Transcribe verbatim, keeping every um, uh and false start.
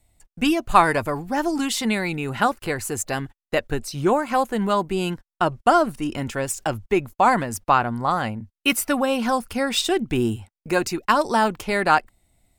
Be a part of a revolutionary new healthcare system that puts your health and well-being above the interests of Big Pharma's bottom line. It's the way healthcare should be. Go to out loud care dot com